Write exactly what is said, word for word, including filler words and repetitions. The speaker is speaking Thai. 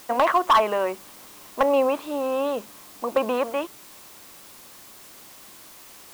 ยังไม่เข้าใจเลยมันมีวิธีมึงไปบีบดิ